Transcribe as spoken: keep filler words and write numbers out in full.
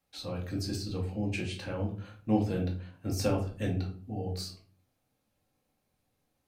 side consisted of Hornchurch Town, North End and South End wards.